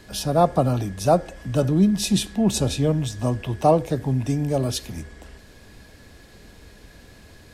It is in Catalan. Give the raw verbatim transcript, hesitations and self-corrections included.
serà penalitzat deduint sis pulsacions del total que continga l'escrit.